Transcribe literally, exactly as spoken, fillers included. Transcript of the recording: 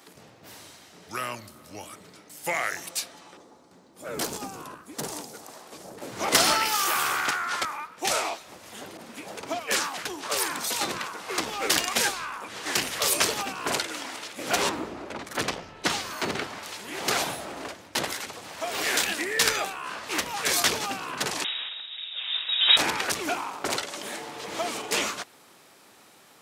Round one, fight!